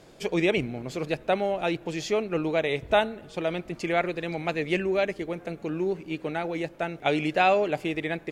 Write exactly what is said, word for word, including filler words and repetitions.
Hoy día mismo, nosotros ya estamos a disposición, los lugares están, solamente en Chile Barrio tenemos más de diez lugares que cuentan con luz y con agua y ya están habilitados. La fila itinerante